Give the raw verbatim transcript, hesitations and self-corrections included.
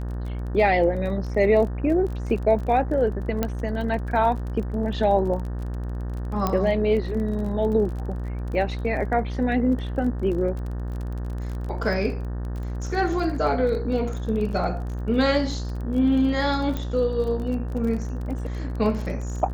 Yeah, ele é mesmo serial killer, psicopata, ele até tem uma cena na cave, tipo uma jaula. Ele é Oh, mesmo maluco. E acho que é- acaba por ser mais interessante, digo eu. ok. Se calhar vou-lhe dar uh, uma oportunidade, mas não estou muito convencida, É assim, confesso.